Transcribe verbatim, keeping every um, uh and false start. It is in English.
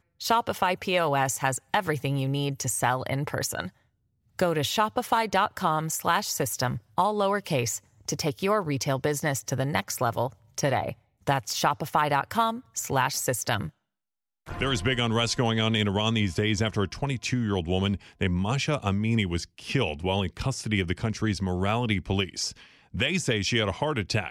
Shopify P O S has everything you need to sell in person. Go to shopify.com slash system, all lowercase, to take your retail business to the next level today. That's shopify.com slash system. There is big unrest going on in Iran these days after a twenty-two-year-old woman named Masha Amini was killed while in custody of the country's morality police. They say she had a heart attack.